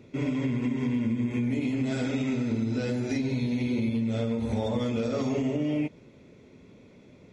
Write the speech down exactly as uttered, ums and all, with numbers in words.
من الذين خلوا